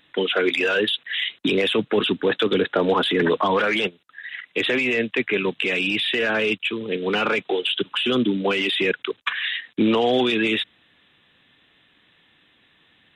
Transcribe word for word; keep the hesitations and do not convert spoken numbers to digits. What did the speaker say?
responsabilidades, y en eso por supuesto que lo estamos haciendo. Ahora bien, es evidente que lo que ahí se ha hecho en una reconstrucción de un muelle, cierto, no obedece